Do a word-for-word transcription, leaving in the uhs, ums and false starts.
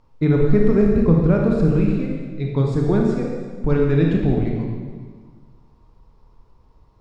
El objeto de este contrato se rige, en consecuencia, por el derecho público.